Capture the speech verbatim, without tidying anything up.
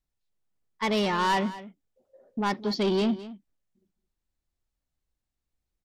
अरे यार, बात तो सही है।